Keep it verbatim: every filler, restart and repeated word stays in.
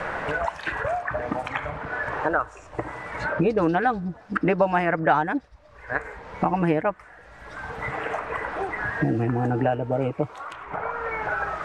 Ano? Hindi, doon na lang. Hindi ba mahirap daanan? Ha? Baka mahirap. May mga naglalaba rito.